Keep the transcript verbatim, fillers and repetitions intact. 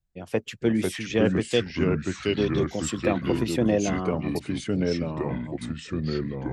Et en fait, tu peux En lui fait, tu peux suggérer lui peut-être suggérer de peut-être de de de consulter un suggérer de de professionnel, consulter un un professionnel, un professionnel, un